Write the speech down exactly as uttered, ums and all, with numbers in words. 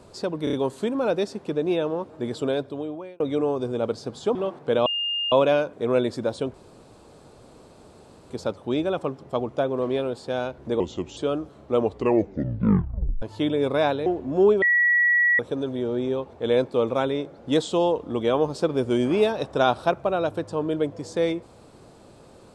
Porque confirma la tesis que teníamos de que es un evento muy bueno, que uno desde la percepción, ¿no? Pero ahora en una licitación que se adjudica a la Facultad de Economía de la Universidad de Concepción, lo demostramos con tangibles y reales, muy bien. La región del Biobío, el evento del rally, y eso lo que vamos a hacer desde hoy día es trabajar para la fecha dos mil veintiséis.